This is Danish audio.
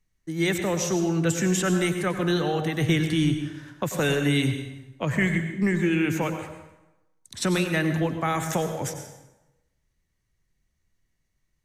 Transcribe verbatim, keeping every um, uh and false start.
I efterårssolen, der synes at nægte at gå ned over dette heldige og fredelige og hyggede folk, som en eller anden grund bare får